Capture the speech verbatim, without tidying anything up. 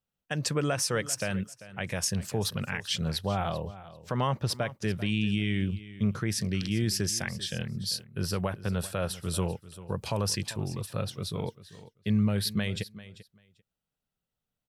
and to a lesser extent, I guess, enforcement action as well. From our perspective, the E U increasingly uses sanctions as a weapon of first resort, or a policy tool of first resort, in most major